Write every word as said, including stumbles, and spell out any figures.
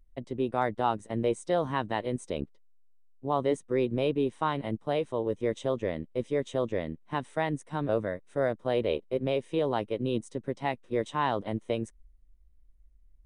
to be guard dogs and they still have that instinct. While this breed may be fine and playful with your children, if your children have friends come over for a playdate, it may feel like it needs to protect your child and things